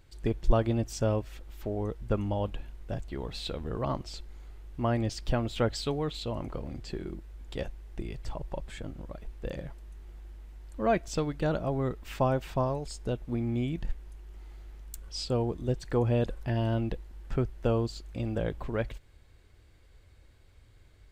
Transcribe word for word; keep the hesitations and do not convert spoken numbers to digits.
the plugin itself for the mod that your server runs. Mine is Counter-Strike Source, so I'm going to get the top option right there. Right, so we got our five files that we need. So let's go ahead and put those in there correct.